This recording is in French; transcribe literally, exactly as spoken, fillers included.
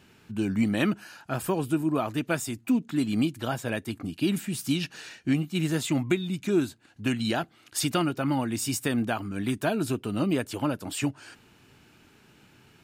de lui-même, à force de vouloir dépasser toutes les limites grâce à la technique. Et il fustige une utilisation belliqueuse de l'I A, citant notamment les systèmes d'armes létales autonomes et attirant l'attention